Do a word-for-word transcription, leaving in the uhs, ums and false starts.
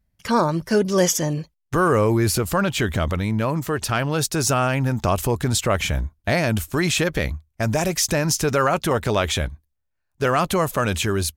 Com code LISTEN. Burrow is a furniture company known for timeless design and thoughtful construction, and free shipping, and that extends to their outdoor collection. Their outdoor furniture is